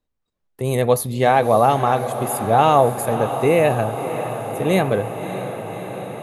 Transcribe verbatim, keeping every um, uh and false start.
Tem negócio de água lá, uma água especial que sai da terra. Você lembra?